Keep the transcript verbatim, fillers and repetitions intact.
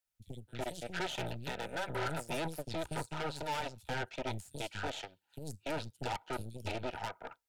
Pediatrician and a member of the Institute for Personalized Therapeutic Nutrition. Here's Doctor David Harper.